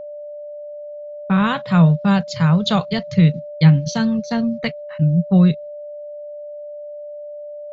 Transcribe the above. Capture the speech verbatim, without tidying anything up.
把頭髮炒作一團，人生真的很灰